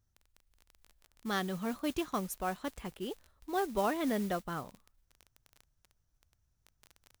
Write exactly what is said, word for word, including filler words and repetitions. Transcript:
মানুহৰ সৈতে সংস্পৰ্শত থাকি মই বৰ আনন্দ পাওঁ।